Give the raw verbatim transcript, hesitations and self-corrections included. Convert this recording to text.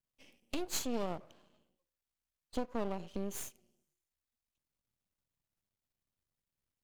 این چیه؟ چه کلاهیست؟